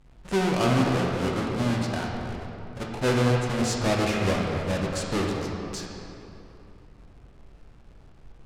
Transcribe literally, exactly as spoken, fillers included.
Full underwear were the point at, according to the Scottish rug that exposes it.